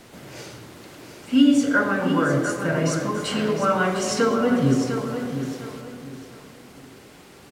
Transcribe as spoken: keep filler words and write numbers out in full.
These are my words that I spoke to you while I was still with you.